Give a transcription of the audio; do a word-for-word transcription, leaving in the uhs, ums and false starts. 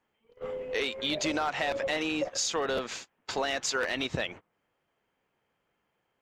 You do not have any sort of plants or anything.